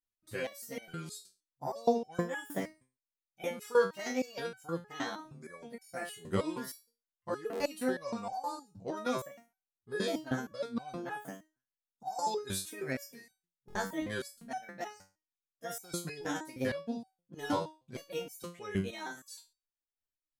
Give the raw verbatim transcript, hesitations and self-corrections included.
This is all or nothing. And for a penny and for a pound, the old expression goes, are you wagering on all or nothing? Me, I'm betting on nothing. All is too risky. Nothing is the better bet. Does this mean not to gamble? No, it means to play the odds.